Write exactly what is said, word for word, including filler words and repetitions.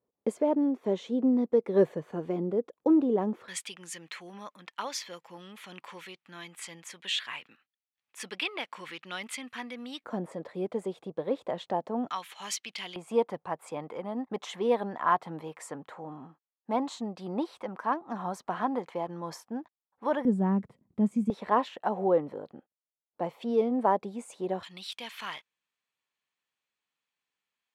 Es werden verschiedene Begriffe verwendet, um die langfristigen Symptome und Auswirkungen von Covid neunzehn zu beschreiben. Zu Beginn der Covid neunzehn Pandemie konzentrierte sich die Berichterstattung auf hospitalisierte PatientInnen mit schweren Atemwegssymptomen. Menschen, die nicht im Krankenhaus behandelt werden mussten, wurde gesagt, dass sie sich rasch erholen würden. Bei vielen war dies jedoch nicht der Fall.